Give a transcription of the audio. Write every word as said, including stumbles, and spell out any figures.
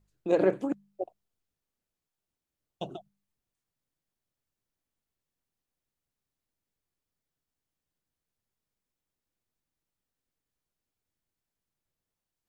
de respuesta.